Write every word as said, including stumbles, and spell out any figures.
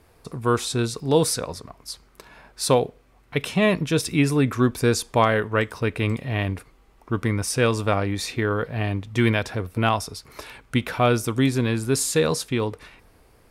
versus low sales amounts. So I can't just easily group this by right-clicking and grouping the sales values here and doing that type of analysis, because the reason is this sales field